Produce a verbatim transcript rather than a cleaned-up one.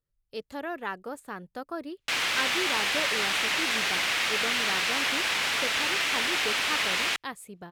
ଏଥର ରାଗ ଶାନ୍ତ କରି ଆଜି ରାଜ ଉଆସକୁ ଯିବା ଏବଂ ରାଜାଙ୍କୁ ସେଠାରେ ଖାଲି ଦେଖା କରି ଆସିବା।